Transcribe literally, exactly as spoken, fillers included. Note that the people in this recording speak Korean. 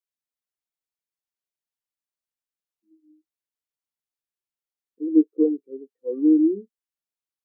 음. 근데 그럼 결국 결론이